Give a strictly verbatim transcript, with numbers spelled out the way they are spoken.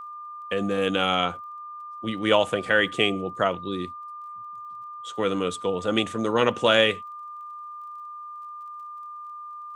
And then uh, we, we all think Harry King will probably score the most goals. I mean, from the run of play,